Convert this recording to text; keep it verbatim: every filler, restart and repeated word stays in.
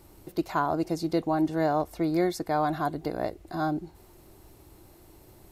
fifty cal because you did one drill three years ago on how to do it. Um,